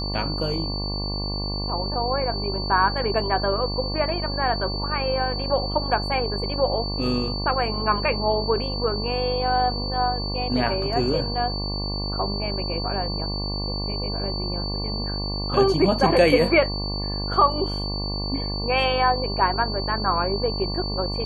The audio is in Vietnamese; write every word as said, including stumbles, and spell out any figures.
Tám cây. Cháu thôi, làm gì mình tám, tại vì gần nhà tớ ở công viên ấy, đâm ra là tớ cũng hay đi bộ, không đạp xe thì tớ sẽ đi bộ. Ừ. Xong rồi ngắm cảnh hồ, vừa đi vừa nghe uh, nghe mấy cái trên uh, không nghe mấy cái gọi là nhỉ? Cái, cái, cái gọi là gì nhỉ? Tự nhiên không dịch ra được tiếng Việt. Không nghe những cái mà người ta nói về kiến thức ở trên